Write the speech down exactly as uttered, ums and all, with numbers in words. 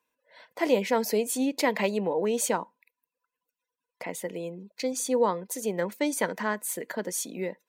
他脸上随即绽开一抹微笑。凯瑟琳真希望自己能分享他此刻的喜悦。